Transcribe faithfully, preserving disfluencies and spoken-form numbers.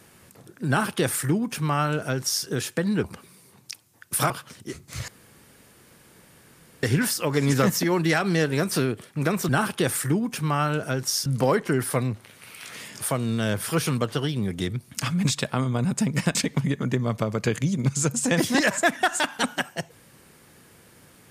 nach der Flut mal als äh, Spende. Frag der Hilfsorganisation, die haben mir eine ganze, eine ganze nach der Flut mal als Beutel von von äh, frischen Batterien gegeben. Ach Mensch, der arme Mann hat dann gar nicht mal gegeben und dem mal ein paar Batterien. Was ist das denn? Ja.